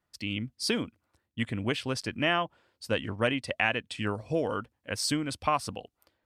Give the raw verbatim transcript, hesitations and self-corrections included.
Steam soon. You can wishlist it now so that you're ready to add it to your hoard as soon as possible.